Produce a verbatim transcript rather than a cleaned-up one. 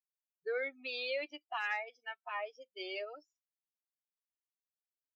Dormiu de tarde na paz de Deus.